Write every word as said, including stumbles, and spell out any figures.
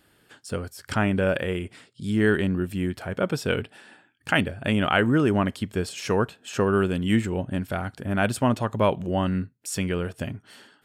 So it's kind of a year in review type episode. Kind of. You know, I really want to keep this short, shorter than usual, in fact. And I just want to talk about one singular thing.